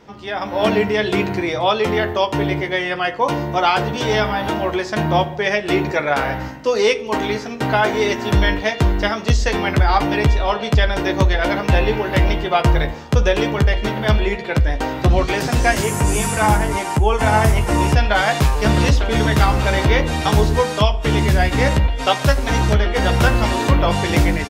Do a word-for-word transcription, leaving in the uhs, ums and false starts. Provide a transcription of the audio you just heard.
किया हम all India lead करिए, ऑल इंडिया टॉप पे लेके गए ई एम आई को, और आज भी ई एम आई में मॉड्यूलेशन टॉप पे है, लीड कर रहा है। तो एक मॉड्यूलेशन का ये अचीवमेंट है, चाहे हम जिस सेगमेंट में, आप मेरे और भी चैनल देखोगे, अगर हम दिल्ली पॉलिटेक्निक की बात करें तो दिल्ली पॉलिटेक्निक में हम लीड करते हैं। तो मॉड्यूलेशन का एक एम रहा है, एक गोल रहा है, एक मिशन रहा है कि हम जिस फील्ड में काम करेंगे हम उसको टॉप पे लेके जाएंगे। तब तक नहीं खोलेंगे जब तक हम उसको टॉप पे लेके नहीं